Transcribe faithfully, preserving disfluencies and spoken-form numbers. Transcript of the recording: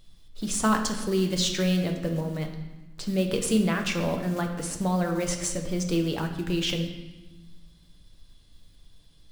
He sought to flee the strain of the moment, to make it seem natural and like the smaller risks of his daily occupation.